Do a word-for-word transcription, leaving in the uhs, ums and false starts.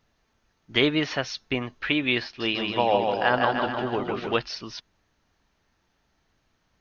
Davis has been previously involved and on the board of Wetzel's